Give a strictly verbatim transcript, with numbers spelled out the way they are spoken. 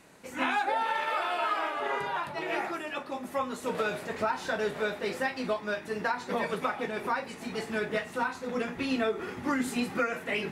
It couldn't have come from the suburbs to clash. Shadow's birthday set, you got murked and dashed. If it was back in oh five, you'd see this nerd get slashed. There wouldn't be no Brucey's birthday.